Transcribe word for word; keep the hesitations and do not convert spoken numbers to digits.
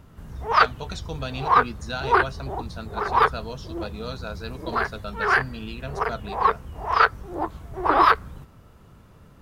Tampoc és convenient utilitzar aigües amb concentracions de bosc superiors a zero coma setanta-cinc mil·lígrams per litre.